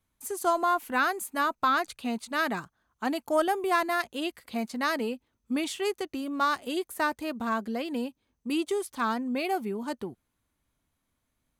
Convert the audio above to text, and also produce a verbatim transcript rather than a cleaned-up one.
સોમાં ફ્રાન્સના પાંચ ખેંચનારા અને કોલંબિયાના એક ખેંચનારે મિશ્રિત ટીમમાં એકસાથે ભાગ લઈને બીજું સ્થાન મેળવ્યું હતું.